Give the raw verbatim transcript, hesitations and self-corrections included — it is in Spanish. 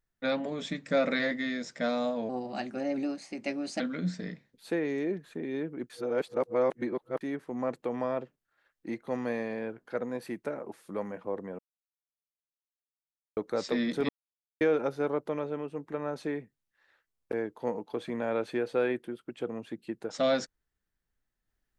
La música, reggae, ska o O algo de blues, si te gusta. el blues, sí. Sí, sí, y pues ahora está para vivo, sí, fumar, tomar y comer carnecita, uf, lo mejor, mi hermano. Toca, to- Sí, se y- lo- Hace rato no hacemos un plan así, eh, co- cocinar así asadito y escuchar musiquita. ¿sabes?